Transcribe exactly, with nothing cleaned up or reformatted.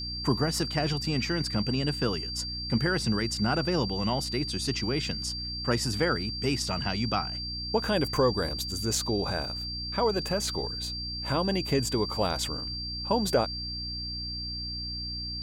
Progressive Casualty Insurance Company and Affiliates. Comparison rates not available in all states or situations. Prices vary based on how you buy. What kind of programs does this school have? How are the test scores? How many kids do a classroom? Homes dot com